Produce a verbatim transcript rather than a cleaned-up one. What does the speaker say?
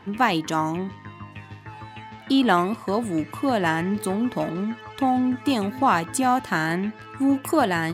外长。伊朗和乌克兰总统通电话交谈，乌克兰